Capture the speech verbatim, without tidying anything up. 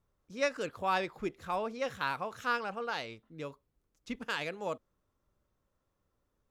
เฮียเกิดควายไปขวิดเขาเฮียขาเขาข้างละเท่าไหร่เดี๋ยวชิบหายกันหมด